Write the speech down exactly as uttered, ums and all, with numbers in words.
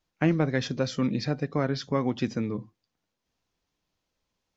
Hainbat gaixotasun izateko arriskua gutxitzen du.